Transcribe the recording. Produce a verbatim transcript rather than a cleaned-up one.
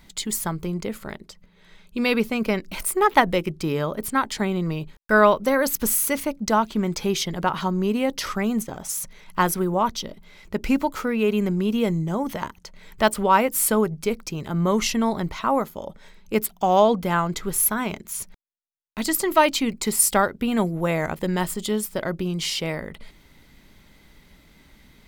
to something different. You may be thinking, it's not that big a deal. It's not training me. Girl, there is specific documentation about how media trains us as we watch it. The people creating the media know that. That's why it's so addicting, emotional, and powerful. It's all down to a science. I just invite you to start being aware of the messages that are being shared.